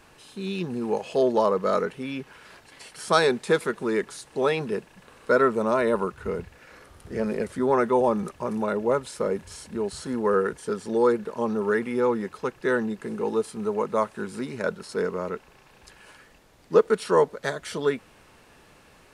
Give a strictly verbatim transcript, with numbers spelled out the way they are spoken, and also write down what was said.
He knew a whole lot about it. He scientifically explained it better than I ever could. And if you want to go on, on my websites, you'll see where it says Lloyd on the radio. You click there and you can go listen to what Doctor Z had to say about it. Lipotrope actually